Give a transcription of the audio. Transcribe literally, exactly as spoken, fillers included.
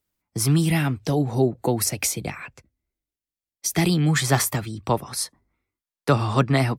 Zmírám touhou kousek si dát. Starý muž zastaví povoz. Toho hodného